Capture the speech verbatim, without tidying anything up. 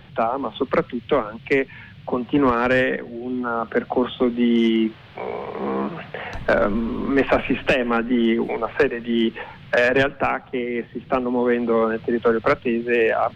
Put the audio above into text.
ma soprattutto anche continuare un percorso di um, um, messa a sistema di una serie di eh, realtà che si stanno muovendo nel territorio pratese a